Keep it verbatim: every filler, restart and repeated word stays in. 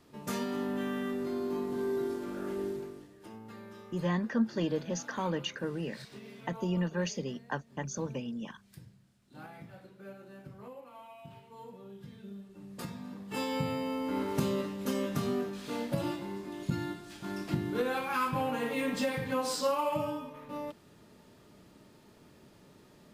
He then completed his college career at the University of Pennsylvania. Well, I'm gonna inject your soul